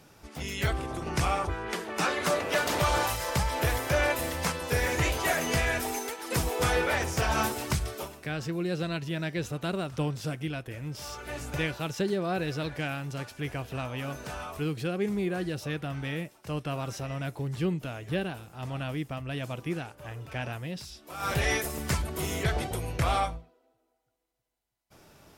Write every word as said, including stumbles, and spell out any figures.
Y yo aquí tumbado, algo que ando desde te dije ayer, tu vuelves a... Que si volies energia en aquesta tarda, doncs aquí la tens. Dejar-se llevar és el que ens explica Flavio. Producció de Bill Miralles, també tota Barcelona conjunta. I ara, amb una V I P amb Laia Partida, encara més. I aquí tumbao.